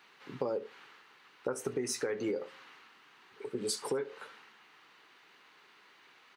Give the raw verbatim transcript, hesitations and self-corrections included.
but that's the basic idea. If we just click,